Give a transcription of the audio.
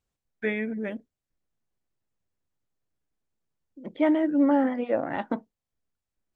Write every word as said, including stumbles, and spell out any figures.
Sí, sí. ¿Quién es Mario?